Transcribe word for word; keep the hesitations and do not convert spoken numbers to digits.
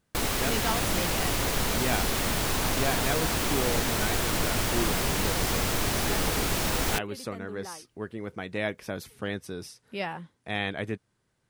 The adults make it. Yeah. Yeah, that was cool when I did that. I was so nervous working with my dad because I was Francis. Yeah. And I did